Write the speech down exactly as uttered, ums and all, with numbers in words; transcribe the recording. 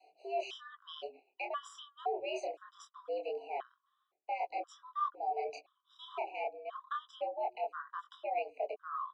He is crying, and I see no reason for disbelieving him. That until that moment, he had had no idea whatever of caring for the girl.